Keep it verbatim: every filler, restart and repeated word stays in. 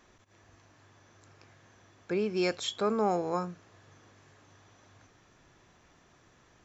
привет что нового